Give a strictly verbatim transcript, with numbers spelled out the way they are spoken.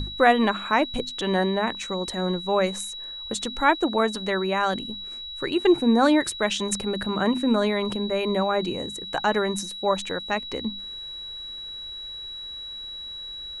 read in a high-pitched and unnatural tone of voice, which deprived the words of their reality, for even familiar expressions can become unfamiliar and convey no ideas if the utterance is forced or affected.